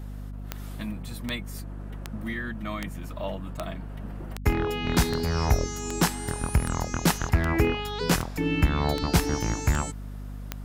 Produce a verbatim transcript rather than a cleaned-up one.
and just makes weird noises all the time.